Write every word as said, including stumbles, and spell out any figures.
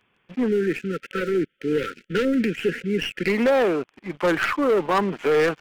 Кинулись на второй план. На улицах не стреляют, и большое вам за это.